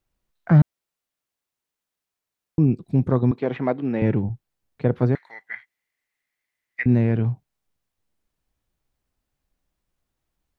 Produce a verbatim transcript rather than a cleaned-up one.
Ah, um, com um programa que era chamado Nero, que era pra fazer cópia. É Nero.